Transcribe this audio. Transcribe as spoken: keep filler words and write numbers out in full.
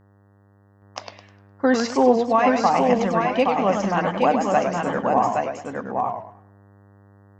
Her school's Wi-Fi has a ridiculous amount of websites that are blocked.